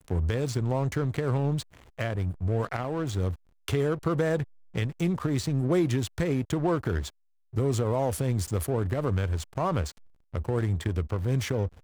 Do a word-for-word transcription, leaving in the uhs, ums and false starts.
for beds in long-term care homes, adding more hours of care per bed, and increasing wages paid to workers. Those are all things the Ford government has promised, according to the provincial